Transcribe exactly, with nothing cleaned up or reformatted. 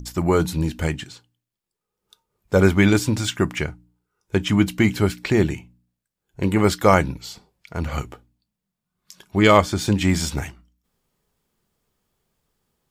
to the words on these pages. That as we listen to Scripture, that you would speak to us clearly and give us guidance and hope. We ask this in Jesus' name.